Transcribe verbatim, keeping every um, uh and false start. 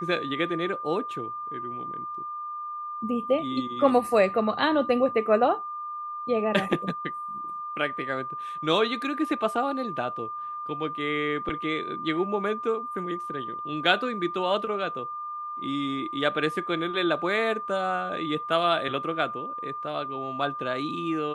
O sea, llegué a tener ocho en un momento. ¿Viste? ¿Y Y cómo fue? Como, ah, no tengo este color y agarraste. prácticamente. No, yo creo que se pasaba en el dato. Como que, porque llegó un momento, fue muy extraño. Un gato invitó a otro gato. Y, y apareció con él en la puerta y estaba el otro gato, estaba como mal traído.